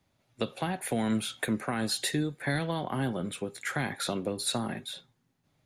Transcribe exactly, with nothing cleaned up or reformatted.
The platforms comprise two parallel islands with tracks on both sides.